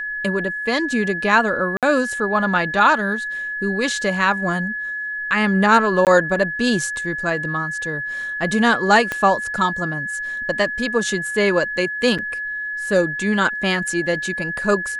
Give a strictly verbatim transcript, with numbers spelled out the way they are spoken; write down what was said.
It would offend you to gather a rose for one of my daughters who wish to have one." "I am not a lord, but a beast," replied the monster. "I do not like false compliments, but that people should say what they think. So do not fancy that you can coax